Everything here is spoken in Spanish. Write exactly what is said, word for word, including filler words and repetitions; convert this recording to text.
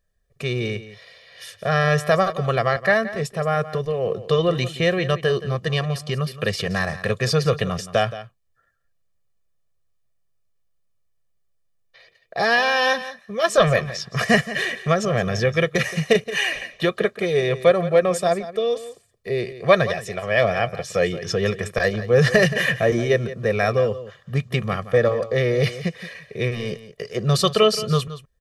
que ah, estaba como la vacante, estaba todo, todo ligero y no, te- no teníamos quien nos presionara. Creo que eso es lo que nos está. Ah, más o menos, más o menos. Yo creo que, yo creo que fueron buenos hábitos. Eh, bueno, ya sí lo veo, ¿verdad? Pero soy, soy el que está ahí, pues, ahí en, del lado víctima. Pero eh, eh, eh, nosotros nos